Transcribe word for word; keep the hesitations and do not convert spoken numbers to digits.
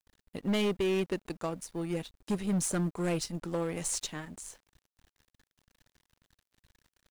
It may be that the gods will yet give him some great and glorious chance.